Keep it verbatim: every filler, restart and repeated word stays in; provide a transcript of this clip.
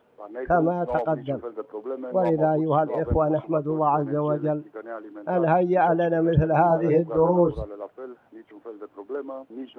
كما تقدم. ولذا أيها الإخوة نحمد الله عز وجل أن هيأ لنا مثل هذه الدروس